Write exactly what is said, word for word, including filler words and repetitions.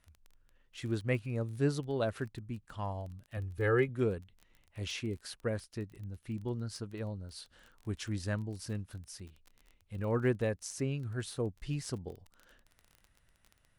She was making a visible effort to be calm and very good, as she expressed it, in the feebleness of illness which resembles infancy, in order that, seeing her so peaceable,